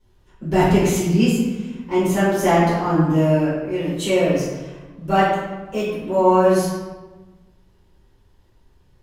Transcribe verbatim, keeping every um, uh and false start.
Batik series, and some sat on the you know chairs. But it was